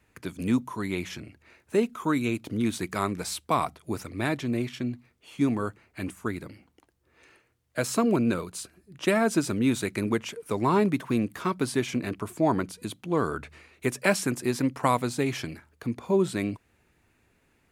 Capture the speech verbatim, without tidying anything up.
of new creation. They create music on the spot with imagination, humor, and freedom. As someone notes, jazz is a music in which the line between composition and performance is blurred. Its essence is improvisation, composing